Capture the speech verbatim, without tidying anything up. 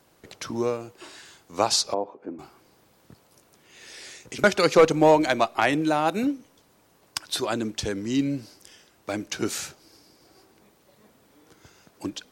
Lektur, was auch immer. Ich möchte euch heute Morgen einmal einladen zu einem Termin beim TÜV. Und